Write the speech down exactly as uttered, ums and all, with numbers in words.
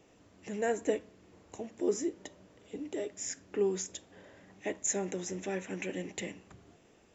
The Nasdaq Composite Index closed at seven thousand five hundred and ten.